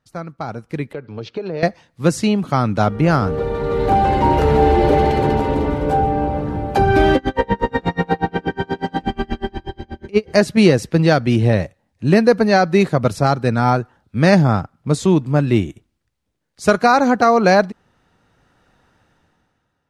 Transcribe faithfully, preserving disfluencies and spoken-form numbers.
Pakistan Bharat cricket मुश्किल है, वसीम खान दा बयान। एस बी एस पंजाबी है, लेंदे पंजाब दी खबरसार दे नाल मैं हां मसूद मल्ली। सरकार हटाओ लहर